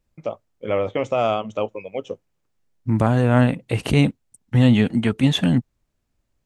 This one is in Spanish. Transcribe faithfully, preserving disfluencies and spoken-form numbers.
La verdad es que me está, me está gustando mucho. Vale, vale. Es que, mira, yo, yo pienso en